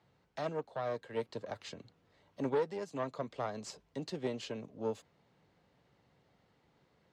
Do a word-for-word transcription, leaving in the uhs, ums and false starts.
and require corrective action. And where there is non-compliance, intervention will